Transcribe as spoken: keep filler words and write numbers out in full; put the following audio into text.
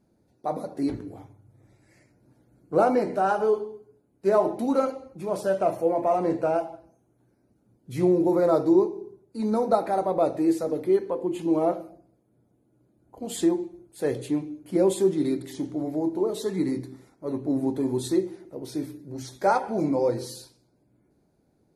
para bater, porra. Lamentável ter a altura, de uma certa forma, parlamentar de um governador e não dar cara para bater, sabe o quê? Para continuar com o seu certinho, que é o seu direito, que se o povo votou, é o seu direito. Mas o povo votou em você, para você buscar por nós